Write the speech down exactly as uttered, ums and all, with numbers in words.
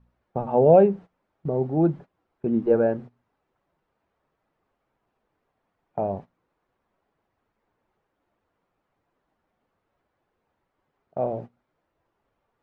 فهاواي موجود في اليابان. اه اه